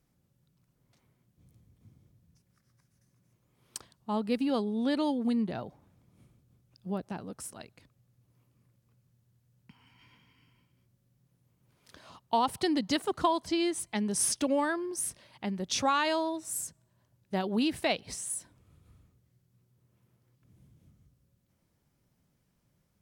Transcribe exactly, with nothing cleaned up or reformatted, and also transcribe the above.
I'll give you a little window of what that looks like. Often the difficulties and the storms and the trials that we face